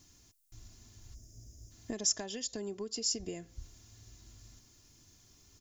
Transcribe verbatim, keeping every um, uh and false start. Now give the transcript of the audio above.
расскажи что нибудь о себе